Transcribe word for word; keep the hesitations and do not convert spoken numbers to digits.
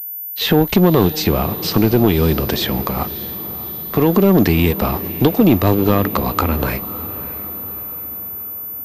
小規模なうちはそれでも良いのでしょうが、プログラムで言えばどこにバグがあるかわからない。